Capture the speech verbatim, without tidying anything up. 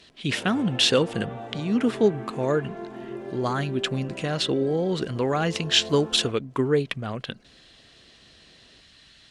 He found himself in a beautiful garden, lying between the castle walls and the rising slopes of a great mountain.